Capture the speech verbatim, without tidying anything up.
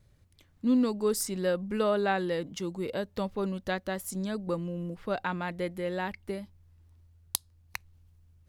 Nunogo si le blɔ la le dzogoe etɔ̃ ƒe nutata si nye gbemumu ƒe amadede la te.